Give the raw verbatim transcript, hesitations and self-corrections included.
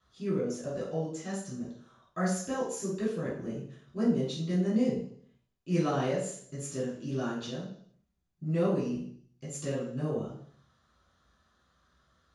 heroes of the Old Testament are spelt so differently when mentioned in the New. Elias instead of Elijah, Noe instead of Noah.